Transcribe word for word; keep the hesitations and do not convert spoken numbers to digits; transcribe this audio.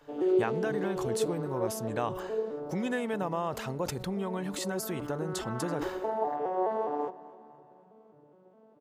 양다리를 걸치고 있는 것 같습니다. 국민의힘에 남아 당과 대통령을 혁신할 수 있다는 전제자